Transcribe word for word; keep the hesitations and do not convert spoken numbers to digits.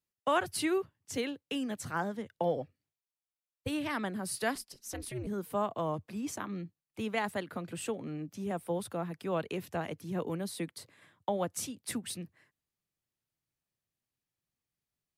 otteogtyve til enogtredive år. Det er her, man har størst sandsynlighed for at blive sammen. Det er i hvert fald konklusionen, de her forskere har gjort, efter at de har undersøgt over ti tusind